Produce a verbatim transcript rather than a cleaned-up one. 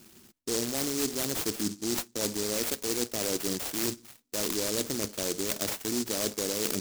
به عنوان یک زن سفیدپوست با جرأت غیر تراجنسی در ایالات متحده از خیلی جهات دارای